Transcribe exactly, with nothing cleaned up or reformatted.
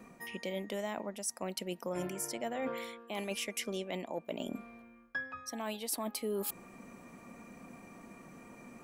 If you didn't do that, we're just going to be gluing these together, and make sure to leave an opening. So now you just want to